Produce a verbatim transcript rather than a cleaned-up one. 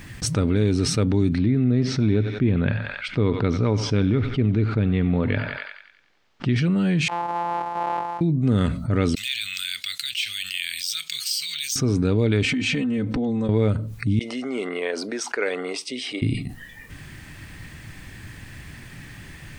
оставляя за собой длинный след пены, что оказался легким дыханием моря. Тишина еще трудно, размеренное покачивание и запах соли создавали ощущение полного единения с бескрайней стихией.